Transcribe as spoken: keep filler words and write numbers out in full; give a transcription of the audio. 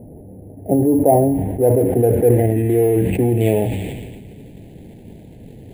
Andrew Kang, Robert Fullerton, and Leo Chu Neo.